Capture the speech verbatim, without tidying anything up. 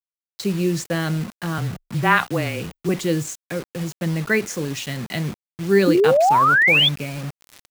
to use them um, that way, which is uh, has been a great solution and really ups our reporting game.